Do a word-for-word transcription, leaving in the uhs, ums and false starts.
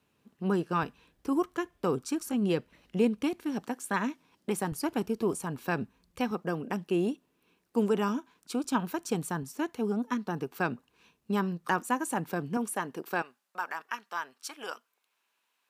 mời gọi, thu hút các tổ chức doanh nghiệp liên kết với hợp tác xã để sản xuất và tiêu thụ sản phẩm theo hợp đồng đăng ký. Cùng với đó, chú trọng phát triển sản xuất theo hướng an toàn thực phẩm, nhằm tạo ra các sản phẩm nông sản thực phẩm bảo đảm an toàn, chất lượng.